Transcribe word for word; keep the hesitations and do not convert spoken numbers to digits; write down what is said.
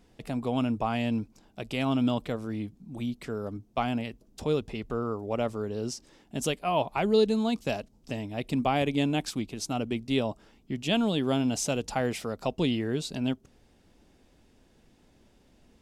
like I'm going and buying a gallon of milk every week, or I'm buying a toilet paper or whatever it is. And it's like, oh, I really didn't like that thing. I can buy it again next week. It's not a big deal. You're generally running a set of tires for a couple of years, and they're